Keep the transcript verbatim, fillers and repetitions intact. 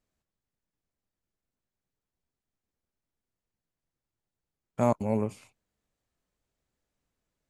Tamam olur.